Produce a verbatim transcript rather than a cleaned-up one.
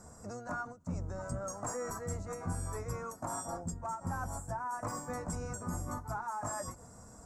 Na multidão desejei o teu corpo abraçar, impedido de parar de